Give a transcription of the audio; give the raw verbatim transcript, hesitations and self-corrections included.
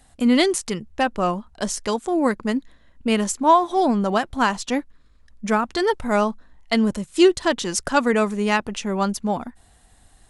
In an instant, Beppo, a skillful workman, made a small hole in the wet plaster, dropped in the pearl, and with a few touches covered over the aperture once more.